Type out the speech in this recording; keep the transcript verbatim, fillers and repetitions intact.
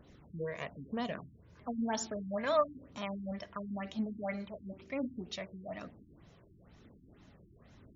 here at Meadow. I'm Leslie Morneau, and I'm a kindergarten to eighth grade teacher here at Oak.